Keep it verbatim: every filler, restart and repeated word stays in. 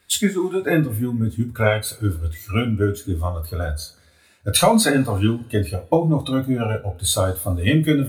Excuse uit het interview met Huub Klerks over het Grunbeukske van het Gelets. Het ganse interview kunt je ook nog terugkeren op de site van de Heemkunde